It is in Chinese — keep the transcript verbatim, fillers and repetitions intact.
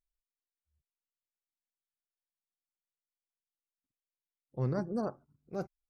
哦，那那那